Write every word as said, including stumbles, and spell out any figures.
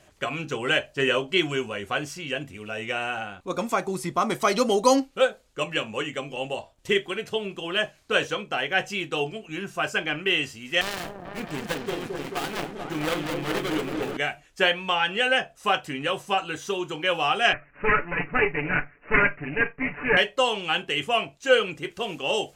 咁做咧就有機會違反私隱條例噶。喂，咁塊告示板咪廢咗武功？誒，咁又唔可以咁講噃。貼嗰啲通告咧都係想大家知道屋苑發生緊咩事啫。咁其實告示板咧仲有另外一個用途嘅，就係萬一咧法團有法律訴訟嘅話咧，法例規定啊，法團咧必須喺當眼地方張貼通告，